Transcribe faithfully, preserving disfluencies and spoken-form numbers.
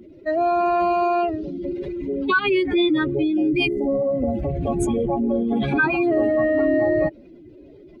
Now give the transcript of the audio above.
Higher than I've been before, take me higher.